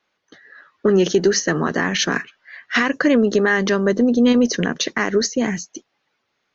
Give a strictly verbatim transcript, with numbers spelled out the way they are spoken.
اون یکی دوست مادر شوهر، هر کاری میگی من انجام بده میگی نمیتونم، چه عروسی هستی.